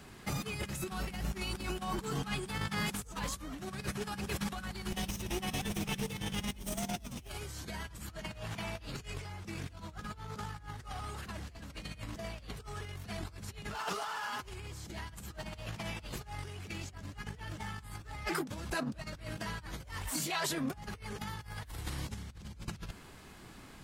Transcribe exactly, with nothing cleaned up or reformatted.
Их смотрят и не могут понять, почему их ноги впали на черный разгонять. Несчастный, liga de Nova, com Hartevine, który tem chodziła. Nесчастный, Бэби кричат да-да-да, как будто Бэби, да, я же Бэби.